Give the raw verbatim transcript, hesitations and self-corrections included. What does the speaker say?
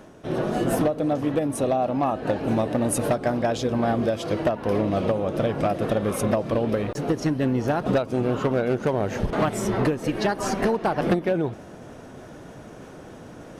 Sunt luat în evidență la armată, cum până să fac angajări mai am de așteptat o lună, două, trei, plată, trebuie să dau probei. Sunteți indemnizat? Da, sunt în șomaj. În șomaj. V-ați găsit ce ați căutat? Încă nu.